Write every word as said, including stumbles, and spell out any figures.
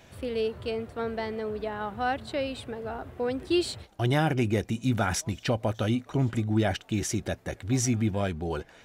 Filéként van benne ugye a harcsa is, meg a ponty is. A nyárligeti ivásznik csapatai krumpligulyást készítettek vízibivajból,